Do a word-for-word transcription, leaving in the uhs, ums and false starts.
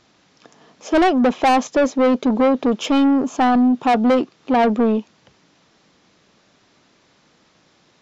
Select the fastest way to go to Cheng San Public Library.